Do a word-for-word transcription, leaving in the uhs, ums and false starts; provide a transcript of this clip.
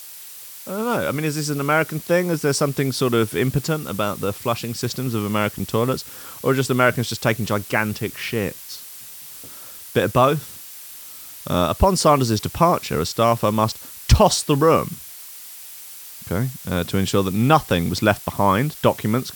I don't know. I mean, is this an American thing? Is there something sort of impotent about the flushing systems of American toilets? Or just Americans just taking gigantic shits? Bit of both. Uh, upon Sanders' departure, a staffer must toss the room. Okay, uh, to ensure that nothing was left behind. Documents,